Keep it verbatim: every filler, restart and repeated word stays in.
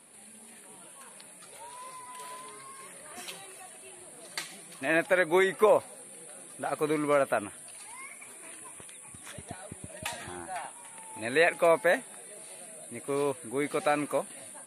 Nenek goi ko, dak ko dulu baratan. Nah, nelihat ko pe, niku goi ko tan ko.